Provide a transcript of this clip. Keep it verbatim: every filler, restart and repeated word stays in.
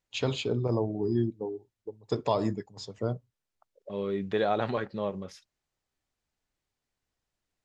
تشالش الا لو ايه، لو لما تقطع ايدك مثلا، فاهم؟ او يدري على ميه نار مثلا.